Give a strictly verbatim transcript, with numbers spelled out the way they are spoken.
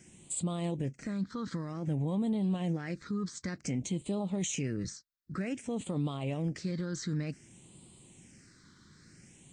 Smile but thankful for all the women in my life who've stepped in to fill her shoes. Grateful for my own kiddos who make